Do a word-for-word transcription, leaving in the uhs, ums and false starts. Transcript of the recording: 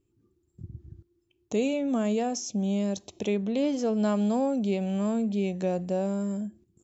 ты моя смерть приблизил на многие многие года